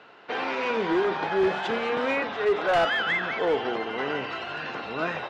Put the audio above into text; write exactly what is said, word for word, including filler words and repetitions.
หยุดหยุดชีวิตไอ้สัตว์โอ้โหเว้ย